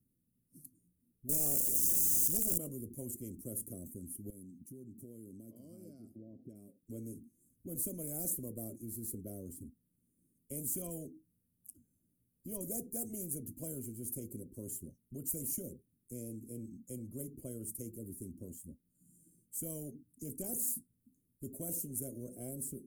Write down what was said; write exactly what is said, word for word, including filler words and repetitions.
Well, you remember the post-game press conference when Jordan Poyer and Michael oh, yeah. just walked out when the when somebody asked him about, is this embarrassing? And so, you know, that, that means that the players are just taking it personal, which they should. And, and, and great players take everything personal. So if that's the questions that were answered,